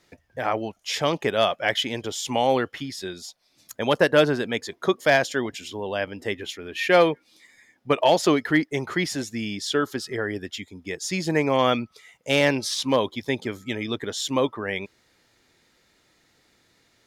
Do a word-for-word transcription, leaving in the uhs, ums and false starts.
I will chunk it up actually into smaller pieces. And what that does is it makes it cook faster, which is a little advantageous for this show. But also it cre- increases the surface area that you can get seasoning on and smoke. You think of, you know, you look at a smoke ring.